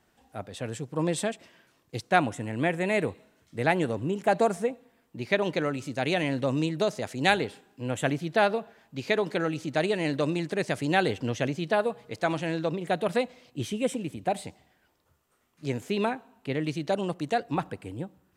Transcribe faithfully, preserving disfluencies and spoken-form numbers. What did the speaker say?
a pesar de sus promesas. Estamos en el mes de enero del año dos mil catorce, dijeron que lo licitarían en el dos mil doce, a finales no se ha licitado, dijeron que lo licitarían en el dos mil trece, a finales no se ha licitado, estamos en el dos mil catorce y sigue sin licitarse. Y encima quieren licitar un hospital más pequeño.